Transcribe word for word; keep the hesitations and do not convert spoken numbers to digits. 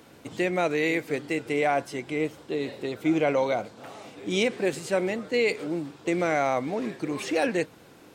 El sistema de F T T H, que es este, fibra al hogar, y es precisamente un tema muy crucial de